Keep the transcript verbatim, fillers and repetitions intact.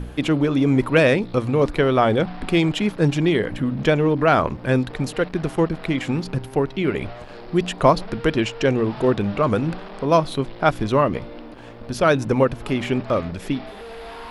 Major William McRae of North Carolina became chief engineer to General Brown and constructed the fortifications at Fort Erie, which cost the British General Gordon Drummond the loss of half his army, besides the mortification of defeat.